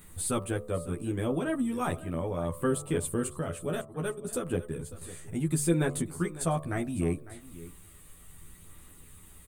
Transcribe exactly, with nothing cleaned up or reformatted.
subject of the email, whatever you like, you know, uh, first kiss, first crush, whatever, whatever the subject is. And you can send that to Creek Talk ninety-eight